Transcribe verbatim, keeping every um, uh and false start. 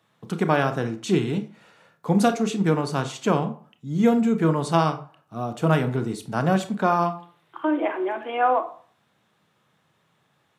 어떻게 봐야 될지 검사 출신 변호사시죠? 이현주 변호사 전화 연결돼 있습니다. 안녕하십니까? 아, 네, 안녕하세요.